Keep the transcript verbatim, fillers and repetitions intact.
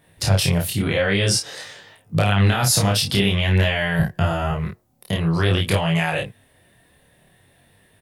touching a few areas, but I'm not so much getting in there um, and really going at it.